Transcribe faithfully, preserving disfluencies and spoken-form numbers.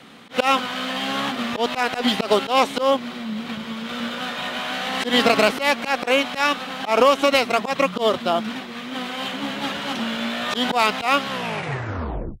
ottanta vista con dosso, sinistra tre secca, trenta, a rosso, destra quattro corta, cinquanta,